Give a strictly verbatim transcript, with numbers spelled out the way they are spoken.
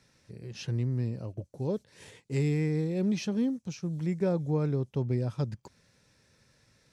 שנים ארוכות. הם נשארים פשוט בלי געגוע לאותו ביחד.